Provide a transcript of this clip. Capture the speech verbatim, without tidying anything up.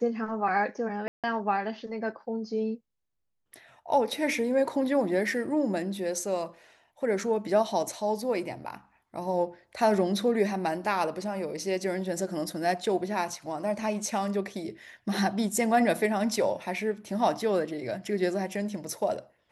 经常玩救人，但玩的是那个空军。哦，确实，因为空军我觉得是入门角色，或者说比较好操作一点吧。然后它的容错率还蛮大的，不像有一些救人角色可能存在救不下的情况，但是他一枪就可以麻痹监管者非常久，还是挺好救的。这个这个角色还真挺不错的。